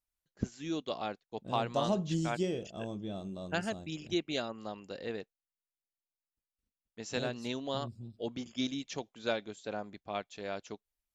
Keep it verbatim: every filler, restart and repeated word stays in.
kızıyordu artık o Evet, parmağını daha bilge çıkartmıştı. ama bir yandan da Haha, sanki. bilge bir anlamda, evet. Mesela Evet. Hı Neuma hı. o bilgeliği çok güzel gösteren bir parça ya. Çok